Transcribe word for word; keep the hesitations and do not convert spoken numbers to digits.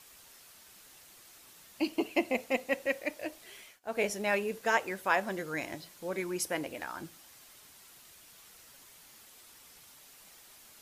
Okay, so now you've got your five hundred grand. What are we spending it on?